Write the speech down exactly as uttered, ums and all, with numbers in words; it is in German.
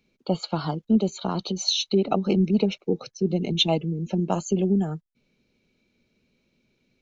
Das Verhalten des Rates steht auch im Widerspruch zu den Entscheidungen von Barcelona.